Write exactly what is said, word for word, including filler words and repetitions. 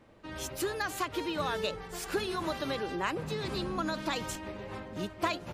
悲痛な叫びを上げ救いを求める何十人もの大地。一体